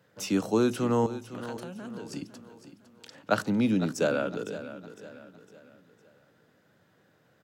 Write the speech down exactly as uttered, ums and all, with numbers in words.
تی خودتون رو به خطر نندازید وقتی میدونید ضرر داره.